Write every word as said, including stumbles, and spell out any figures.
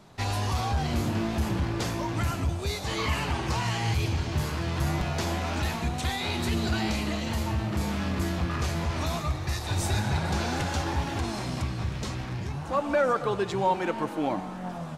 What miracle did you want me to perform?